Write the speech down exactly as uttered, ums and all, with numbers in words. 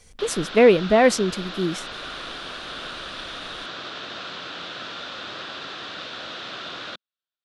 This was very embarrassing to the geese.